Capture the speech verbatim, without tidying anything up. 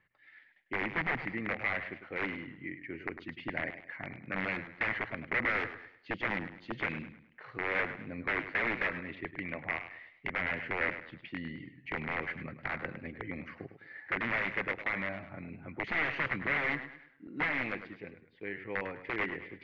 有一部分疾病的话是可以，就是说 G P 来看，那么但是很多的急诊急诊科能够遭遇到的那些病的话，一般来说 G P 就没有什么大的那个用处。另外一个的话呢，很很不幸的是很多人滥用了急诊，所以说这个也是